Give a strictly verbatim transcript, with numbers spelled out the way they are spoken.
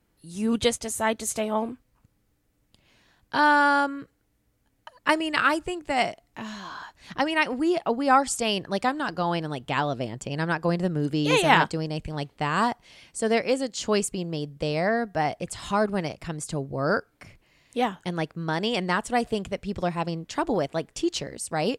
you just decide to stay home? Um, I mean, I think that, uh, I mean, I, we, we are staying, like, I'm not going and like gallivanting. I'm not going to the movies. Yeah, yeah. I'm not doing anything like that. So there is a choice being made there, but it's hard when it comes to work. Yeah. And like money. And that's what I think that people are having trouble with, like teachers, right?